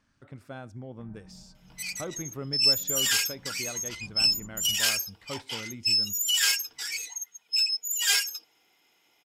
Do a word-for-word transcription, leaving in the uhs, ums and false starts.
American fans more than this. Hoping for a Midwest show to shake off the allegations of anti-American bias and coastal elitism,